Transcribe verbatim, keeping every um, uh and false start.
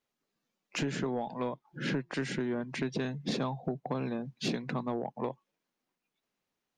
知识网络是知识元之间相互关联形成的网络。